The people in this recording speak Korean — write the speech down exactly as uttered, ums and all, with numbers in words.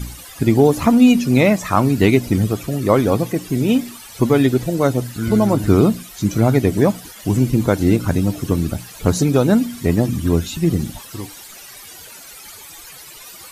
그리고 삼 위 중에 사 위 네 개 팀 해서 총 열여섯 개 팀이 조별리그 통과해서 음. 토너먼트 진출하게 되고요. 우승팀까지 가리는 구조입니다. 결승전은 내년 이월 십일입니다. 그렇군요.